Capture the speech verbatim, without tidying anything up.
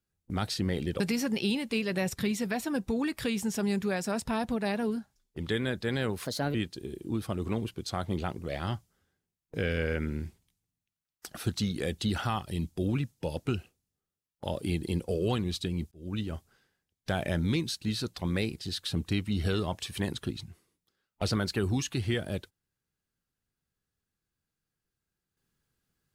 maksimalt et år. Så det er så den ene del af deres krise. Hvad så med boligkrisen, som jo du altså også peger på, der er derude? Jamen, den er, den er jo for vidt, øh, ud fra en økonomisk betragtning langt værre. Øhm, fordi at de har en boligboble og en, en overinvestering i boliger, der er mindst lige så dramatisk som det, vi havde op til finanskrisen. Altså man skal jo huske her, at